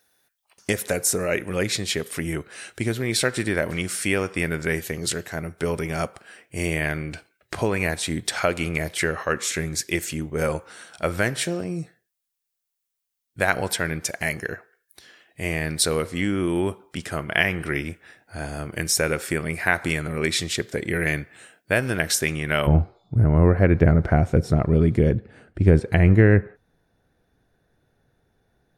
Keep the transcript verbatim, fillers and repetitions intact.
if that's the right relationship for you. Because when you start to do that, when you feel at the end of the day, things are kind of building up and pulling at you, tugging at your heartstrings, if you will, eventually that will turn into anger. And so if you become angry, um, instead of feeling happy in the relationship that you're in, then the next thing you know, you know, we're headed down a path that's not really good, because anger